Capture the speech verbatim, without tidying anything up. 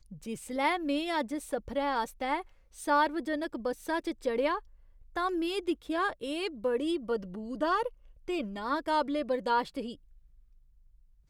जिसलै में अज्ज सफरै आस्तै सार्वजनक बस्सा च चढ़ेआ तां में दिक्खेआ एह् बड़ी बदबूदार ते नाकाबले बर्दाश्त ही।